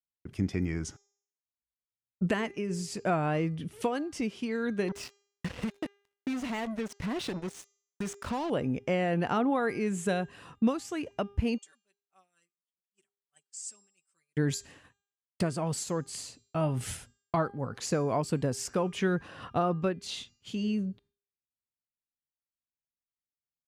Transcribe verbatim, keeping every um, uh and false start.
It continues. That is uh, fun to hear that he's had this passion, this this calling. And Anwar is uh, mostly a painter, but uh, you know, like so many creators, does all sorts of artwork. So also does sculpture, uh, but he